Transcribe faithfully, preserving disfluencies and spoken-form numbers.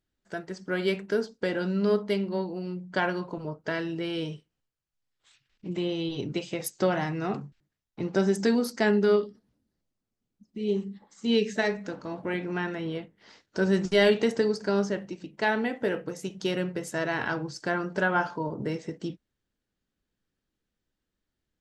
bastantes proyectos, pero no tengo un cargo como tal de, de, de gestora, ¿no? Entonces estoy buscando, sí, sí, exacto, como project manager. Entonces ya ahorita estoy buscando certificarme, pero pues sí quiero empezar a, a buscar un trabajo de ese tipo.